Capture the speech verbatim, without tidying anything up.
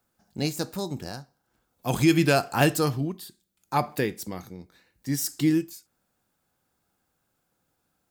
Nächster Punkt, ja? Auch hier wieder alter Hut, Updates machen. Dies gilt